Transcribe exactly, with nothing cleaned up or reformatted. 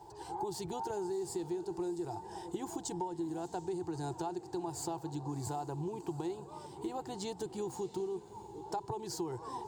Conseguiu trazer esse evento para Andirá. E o futebol de Andirá está bem representado, que tem uma safra de gurizada muito bem, e eu acredito que o futuro está promissor.